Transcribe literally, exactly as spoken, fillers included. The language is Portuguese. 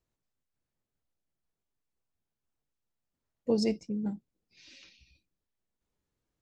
Positiva.